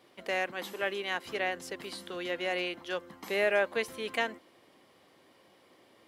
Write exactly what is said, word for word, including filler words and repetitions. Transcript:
Terme sulla linea Firenze, Pistoia, Viareggio. Per questi cantieri